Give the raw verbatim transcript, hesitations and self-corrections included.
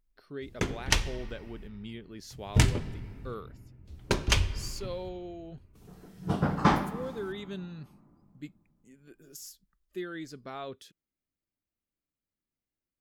create a black hole that would immediately swallow up the Earth. So, before there even be theories about